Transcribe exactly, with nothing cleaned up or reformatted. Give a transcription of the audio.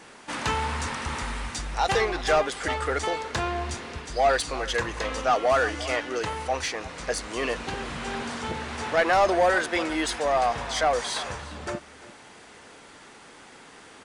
I think the job is pretty critical. Water is pretty much everything. Without water, you can't really function as a unit. Right now, the water is being used for uh, showers.